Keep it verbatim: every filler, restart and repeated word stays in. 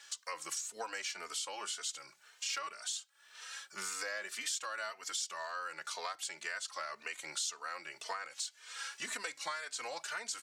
of the formation of the solar system showed us that if you start out with a star and a collapsing gas cloud making surrounding planets, you can make planets in all kinds of